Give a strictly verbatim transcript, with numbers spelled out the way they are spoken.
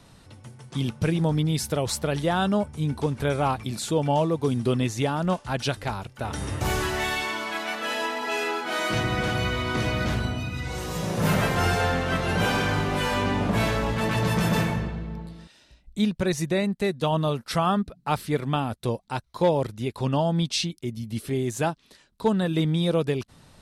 Il primo ministro australiano incontrerà il suo omologo indonesiano a Giacarta. Il presidente Donald Trump ha firmato accordi economici e di difesa con l'emiro del